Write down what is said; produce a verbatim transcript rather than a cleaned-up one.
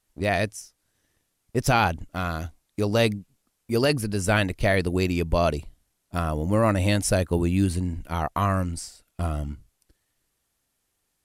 Yeah, it's it's hard. Uh, your leg, your legs are designed to carry the weight of your body. Uh, when we're on a hand cycle, we're using our arms um,